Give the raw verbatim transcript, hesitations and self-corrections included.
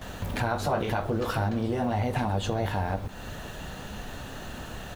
ครับสวัสดีครับคุณลูกค้ามีเรื่องอะไรให้ทางเราช่วยครับ